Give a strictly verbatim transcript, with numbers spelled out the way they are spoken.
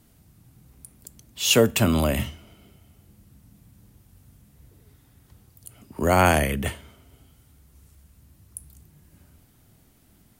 Certainly. Ride.